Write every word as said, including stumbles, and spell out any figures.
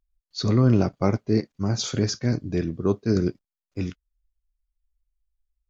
Sólo en la parte más fresca del brote el